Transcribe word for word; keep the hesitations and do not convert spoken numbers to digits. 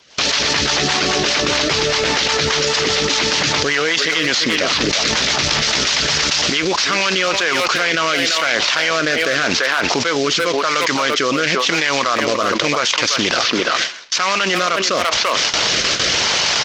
의외의 세계 뉴스입니다. 미국 상원이 어제 우크라이나와 이스라엘, 타이완에 대한 구백오십억 달러 규모의 지원을 핵심 내용으로 하는 법안을 통과시켰습니다. 상원은 이날 앞서